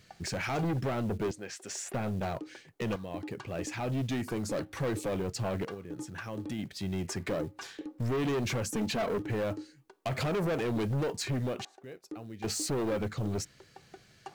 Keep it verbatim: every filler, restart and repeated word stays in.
So how do you brand the business to stand out in a marketplace? How do you do things like profile your target audience, and how deep do you need to go? Really interesting chat with Pia. I kind of went in with not too much script, and we just saw where the conversation